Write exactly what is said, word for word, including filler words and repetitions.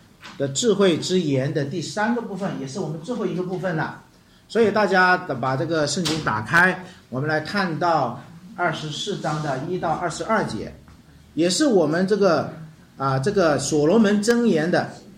的智慧之言的第三个部分，也是我们最后一个部分了。所以大家把这个圣经打开，我们来看到二十四章的一到二十二节，也是我们这个啊这个所罗门箴言的